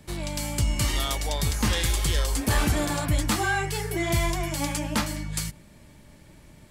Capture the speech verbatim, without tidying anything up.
I wanna say yo. Bouncing up and twerking, man.